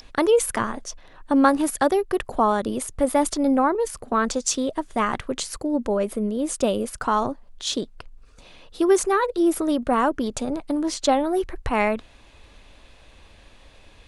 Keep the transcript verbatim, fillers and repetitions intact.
Andy Scott, among his other good qualities, possessed an enormous quantity of that which schoolboys in these days call cheek. He was not easily browbeaten, and was generally prepared